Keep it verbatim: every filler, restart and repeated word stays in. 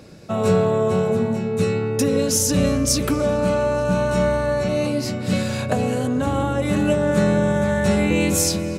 Disintegrate, annihilate.